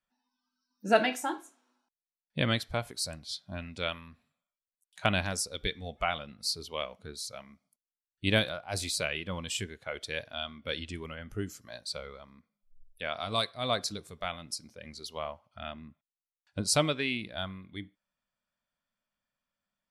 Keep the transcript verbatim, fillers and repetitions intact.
Does that make sense? Yeah, it makes perfect sense. And um, kind of has a bit more balance as well, because um, you don't, as you say, you don't want to sugarcoat it, um, but you do want to improve from it. So um, yeah, I like I like to look for balance in things as well. Um, and some of the um, we